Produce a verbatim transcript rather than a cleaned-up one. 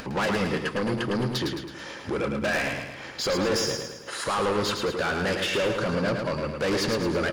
right into twenty twenty-two with a bang. So listen, follow us with our next show coming up on The Basement. We're going to